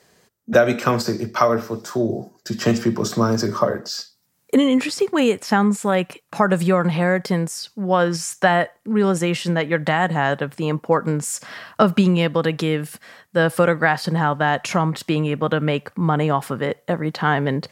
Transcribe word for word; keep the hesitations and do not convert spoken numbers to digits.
that becomes a, a powerful tool to change people's minds and hearts. In an interesting way, it sounds like part of your inheritance was that realization that your dad had of the importance of being able to give the photographs and how that trumped being able to make money off of it every time. And